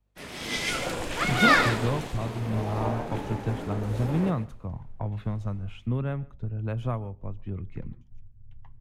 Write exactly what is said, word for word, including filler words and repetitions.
Do tego padło na pokryte szlanem zawiniątko, obwiązane sznurem, które leżało pod biurkiem.